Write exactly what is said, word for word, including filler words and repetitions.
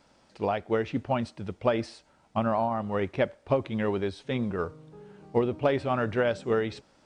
like where she points to the place on her arm where he kept poking her with his finger, or the place on her dress where he